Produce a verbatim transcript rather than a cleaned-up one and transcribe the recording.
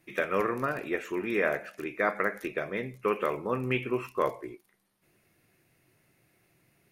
sentit enorme i assolia explicar pràcticament tot el món microscòpic.